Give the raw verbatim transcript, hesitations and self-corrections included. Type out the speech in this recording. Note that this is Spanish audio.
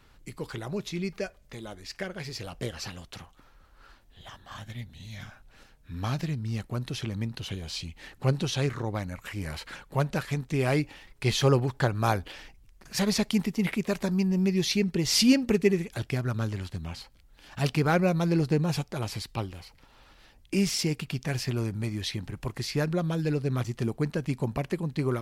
Y coge la mochilita, te la descargas y se la pegas al otro. La madre mía, madre mía, cuántos elementos hay así, cuántos hay roba energías, cuánta gente hay que solo busca el mal. ¿Sabes a quién te tienes que quitar también de en medio siempre? Siempre tienes al que habla mal de los demás, al que va a hablar mal de los demás hasta las espaldas. Ese hay que quitárselo de en medio siempre, porque si habla mal de los demás y te lo cuenta a ti y comparte contigo la